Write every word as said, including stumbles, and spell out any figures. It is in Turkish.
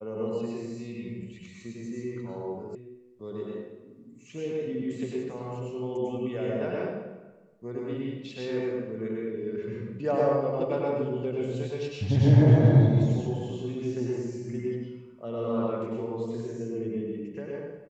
araba sesi, müzik sesi, kavga, böyle sürekli yüksek tansiyon olduğu bir yerden böyle bir şeye böyle bir anlamda ben de bulutların üstüne çıkmışım. Sonsuz bir sessizlik aralardaki o seslerle birlikte